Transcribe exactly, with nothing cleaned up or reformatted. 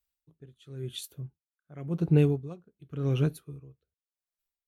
перед человечеством, работать на его благо и продолжать свой род.